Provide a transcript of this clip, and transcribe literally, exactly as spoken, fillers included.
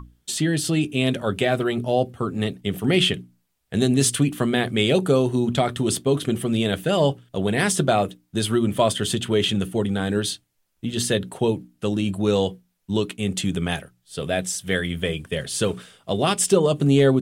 seriously and are gathering all pertinent information. And then this tweet from Matt Maiocco, who talked to a spokesman from the N F L uh, when asked about this Reuben Foster situation in the 49ers. He just said, quote, the league will look into the matter. So that's very vague there. So a lot still up in the air with